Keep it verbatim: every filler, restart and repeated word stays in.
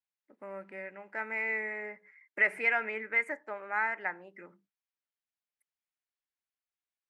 Como que nunca me... Prefiero mil veces tomar la micro.